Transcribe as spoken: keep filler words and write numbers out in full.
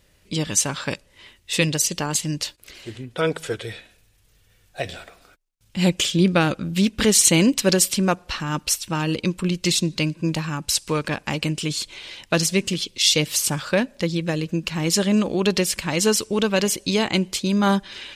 Ihre Sache. Schön, dass Sie da sind. Vielen Dank für die Einladung. Herr Klieber, wie präsent war das Thema Papstwahl im politischen Denken der Habsburger eigentlich? War das wirklich Chefsache der jeweiligen Kaiserin oder des Kaisers oder war das eher ein Thema